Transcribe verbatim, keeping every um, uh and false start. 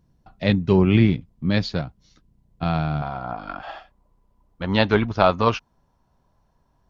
εντολή μέσα, α, με μια εντολή που θα δώσω